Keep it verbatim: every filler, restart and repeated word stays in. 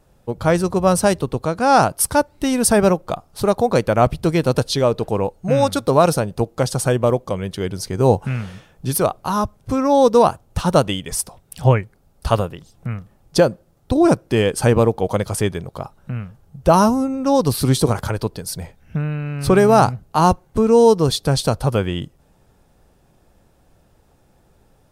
海賊版サイトとかが使っているサイバーロッカー、それは今回言ったラピッドゲーターとは違うところ、うん、もうちょっと悪さに特化したサイバーロッカーの連中がいるんですけど、うん、実はアップロードはタダでいいですと、はい、タダでいい、うん、じゃあどうやってサイバーロッカーお金稼いでるのか、うん、ダウンロードする人から金取ってるんですね。うーん、それはアップロードした人はタダでいい。